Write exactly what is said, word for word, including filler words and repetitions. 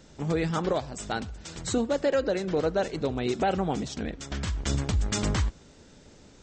های همراه هستند. صحبت را در این باره در ادامه برنامه میشنویم.